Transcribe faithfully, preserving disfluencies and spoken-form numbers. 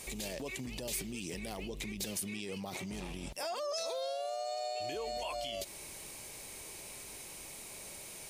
At what can be done for me and not what can be done for me in my community. Oh! Milwaukee.